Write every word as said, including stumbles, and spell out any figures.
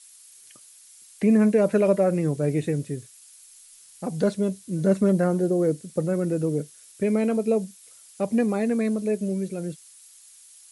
तीन घंटे आपसे लगातार नहीं हो पाएगी सेम चीज़। आप दस मिनट दस मिनट ध्यान दे दोगे, पंद्रह मिनट दे दोगे, फिर मैंने मतलब अपने माइंड में ही मतलब एक मूवी चलानी